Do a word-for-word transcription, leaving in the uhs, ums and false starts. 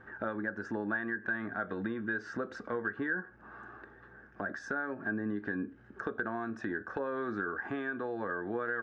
Uh, we got this little lanyard thing. I believe this slips over here like so, and then you can clip it on to your clothes or handle or whatever.